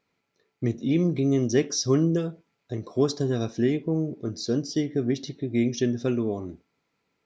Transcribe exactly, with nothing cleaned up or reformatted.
Mit ihm gingen sechs Hunde, ein Großteil der Verpflegung und sonstige wichtige Gegenstände verloren.